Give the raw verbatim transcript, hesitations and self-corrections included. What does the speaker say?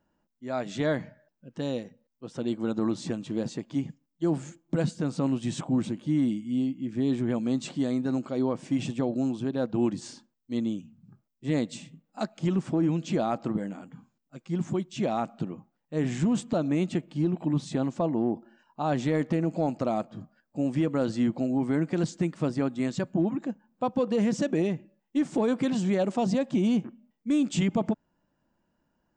e a Ager, até gostaria que o vereador Luciano estivesse aqui. Eu presto atenção nos discursos aqui e, e vejo realmente que ainda não caiu a ficha de alguns vereadores, Menin. Gente, aquilo foi um teatro, Bernardo. Aquilo foi teatro. É justamente aquilo que o Luciano falou. A Ager tem no contrato com o Via Brasil, com o governo, que elas têm que fazer audiência pública para poder receber. E foi o que eles vieram fazer aqui. Mentir para